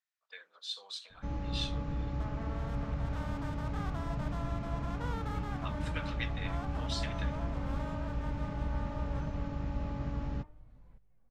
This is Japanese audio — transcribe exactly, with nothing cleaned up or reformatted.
っていうのは正直な印象で、アップがかけて直してみたいな。